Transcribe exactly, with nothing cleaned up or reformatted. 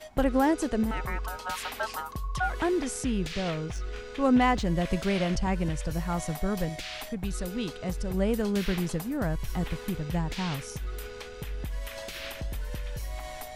But a glance at the map undeceived those who imagined that the great antagonist of the House of Bourbon could be so weak as to lay the liberties of Europe at the feet of that house.